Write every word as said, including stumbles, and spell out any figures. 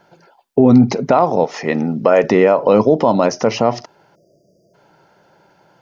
Und daraufhin bei der Europameisterschaft